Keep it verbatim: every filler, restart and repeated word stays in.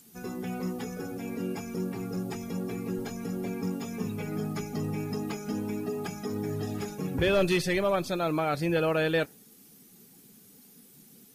Bé, doncs i seguim avançant al magazín de l'Hora L.